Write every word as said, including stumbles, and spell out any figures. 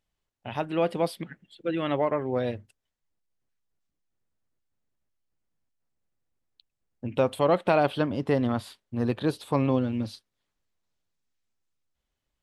أنا لحد دلوقتي بسمع الموسيقى دي وانا بقرا روايات. انت اتفرجت على افلام ايه تاني مثلا لكريستوفر نولان مثلا؟